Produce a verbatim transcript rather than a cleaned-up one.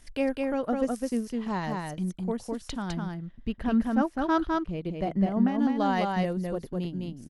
Scarecrow of a suit has, in course of time, become so complicated that no man alive knows what it means.